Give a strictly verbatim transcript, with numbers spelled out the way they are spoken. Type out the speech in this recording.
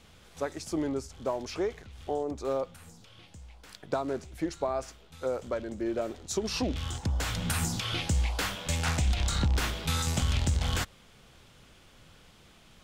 sage ich zumindest Daumen schräg und äh, damit viel Spaß äh, bei den Bildern zum Schuh.